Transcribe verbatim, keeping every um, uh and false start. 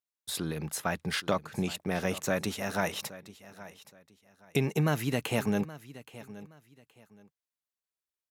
im zweiten Stock nicht mehr rechtzeitig erreicht. In immer wiederkehrenden